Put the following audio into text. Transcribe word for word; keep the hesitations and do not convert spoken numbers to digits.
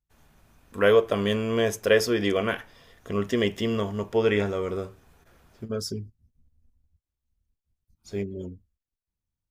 Luego también me estreso y digo, nah, con Ultimate Team no, no podría, la verdad. Sí, me hace. Sí, no.